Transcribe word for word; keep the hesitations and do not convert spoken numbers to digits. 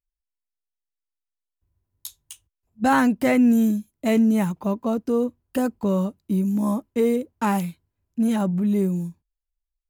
Bánkẹ́ ni ẹni àkọ́kọ́ tó kẹ́kọ̀ọ́ ìmọ̀ A I ní abúlé wọn.